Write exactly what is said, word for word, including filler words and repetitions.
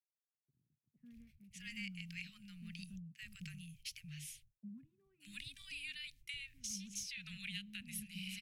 それで、えー、と絵本の森ということにしてます。森の由来って信州の森だったんですね。